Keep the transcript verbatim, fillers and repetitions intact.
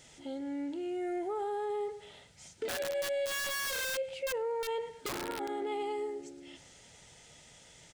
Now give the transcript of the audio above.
anyone stay true and honest.